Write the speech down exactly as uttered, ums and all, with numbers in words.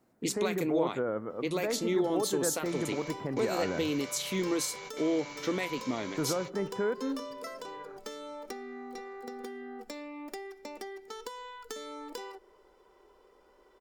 is black and white. It lacks nuance or subtlety, whether that be in its humorous or dramatic moments. Du sollst nicht töten?